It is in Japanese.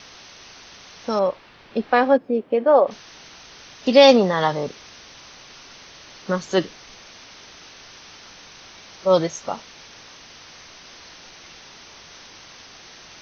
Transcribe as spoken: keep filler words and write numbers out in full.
そう。いっぱい欲しいけど、綺麗に並べる。まっすぐ。どうですか？